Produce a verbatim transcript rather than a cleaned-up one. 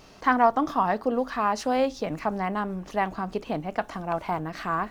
ทางเราต้องขอให้คุณลูกค้าช่วยเขียนคำแนะนำแสดงความคิดเห็นให้กับทางเราแทนนะคะ